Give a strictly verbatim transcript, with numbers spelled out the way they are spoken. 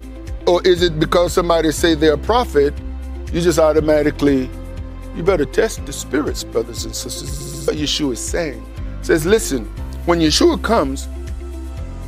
Or is it because somebody say they're a prophet, you just automatically, you better test the spirits, brothers and sisters. This is what Yeshua is saying. It says, listen, when Yeshua comes,